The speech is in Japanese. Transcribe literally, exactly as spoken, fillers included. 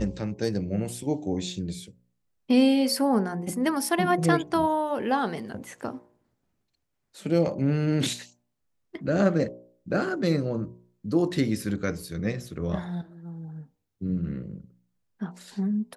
ン単体でものすごく美味しいんですよ。えー、そうなんですね。でもそれ本はちゃん当に美味しい。とラーメンなんですか？それは、うーん、ラーメン、ラーメンをどう定義するかですよね、それは。あーうん。あ、本